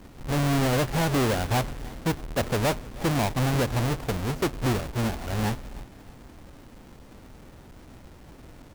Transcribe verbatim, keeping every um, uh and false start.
มันมีอะไรก็แค่เบื่อครับแต่ผมว่าคุณหมอกำลังจะทำให้ผมรู้สึกเบื่อคุณหมอแล้วนะ